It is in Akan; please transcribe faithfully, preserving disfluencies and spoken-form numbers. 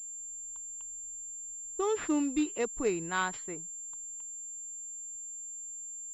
Sunsum bi epuei n'ase.